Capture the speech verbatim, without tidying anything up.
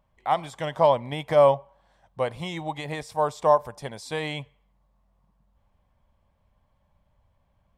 I'm just going to call him Nico, but he will get his first start for Tennessee.